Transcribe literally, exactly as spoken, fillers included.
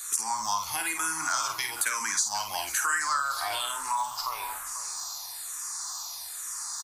Long, long honeymoon. Other people tell me it's long, long trailer. Long, long trailer.